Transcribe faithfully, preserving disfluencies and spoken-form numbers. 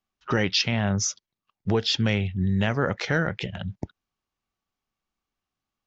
great chance which may never occur again.